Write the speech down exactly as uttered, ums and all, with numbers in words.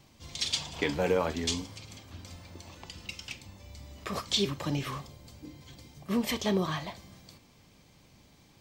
Quelle valeur aviez-vous? Pour qui vous prenez-vous? Vous me faites la morale.